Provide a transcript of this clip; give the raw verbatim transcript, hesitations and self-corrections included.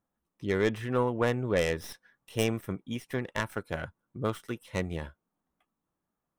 The original Wenwes came from eastern Africa, mostly Kenya.